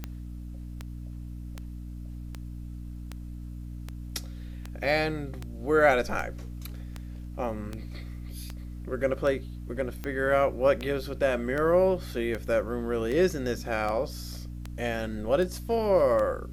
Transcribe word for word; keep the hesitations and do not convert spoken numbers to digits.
And we're out of time. Um, we're gonna play. We're gonna figure out what gives with that mural. See if that room really is in this house and what it's for.